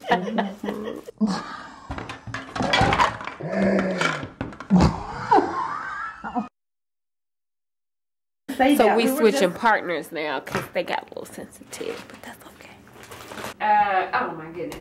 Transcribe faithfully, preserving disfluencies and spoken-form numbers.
So we, we switching just... partners now because they got a little sensitive, but that's okay. Uh, oh my goodness.